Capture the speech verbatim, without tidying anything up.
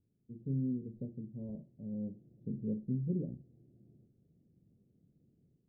Continuing the second part of Interesting video.